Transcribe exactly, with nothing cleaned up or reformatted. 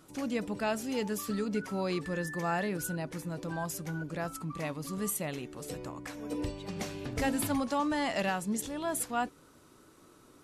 Studija pokazuje da su ljudi koji porazgovaraju sa nepoznatom osobom u gradskom prevozu veseliji posle toga. Kada sam o tome razmislila, shvatila